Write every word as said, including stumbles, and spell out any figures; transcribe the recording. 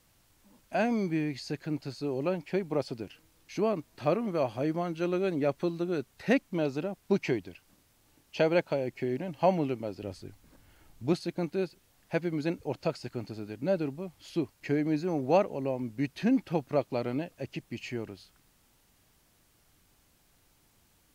en büyük sıkıntısı olan köy burasıdır. Şu an tarım ve hayvancılığın yapıldığı tek mezra bu köydür. Çevrekaya köyünün Hamurlu mezrası. Bu sıkıntı hepimizin ortak sıkıntısıdır. Nedir bu? Su. Köyümüzün var olan bütün topraklarını ekip biçiyoruz.